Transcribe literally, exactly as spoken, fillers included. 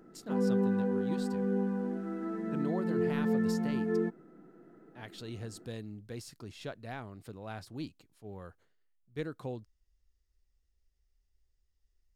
It's not something that we're used to. The northern half of the state actually has been basically shut down for the last week for bitter cold